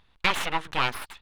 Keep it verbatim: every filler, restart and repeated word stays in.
I should have guessed.